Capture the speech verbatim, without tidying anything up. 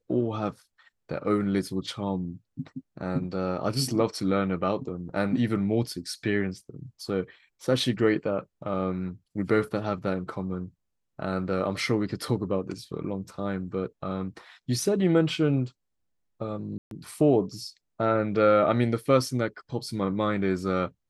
all have their own little charm, and uh, I just love to learn about them and even more to experience them. So it's actually great that um we both have that in common, and uh, I'm sure we could talk about this for a long time. But um you said you mentioned um Fords, and uh, I mean the first thing that pops in my mind is uh